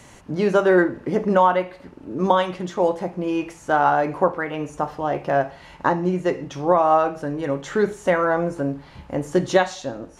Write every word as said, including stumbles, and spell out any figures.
use other hypnotic mind control techniques, uh, incorporating stuff like uh, amnesic drugs and, you know, truth serums and, and suggestions.